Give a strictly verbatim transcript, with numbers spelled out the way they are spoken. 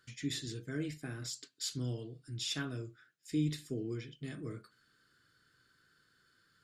produces a very fast, small and shallow feed-forward network.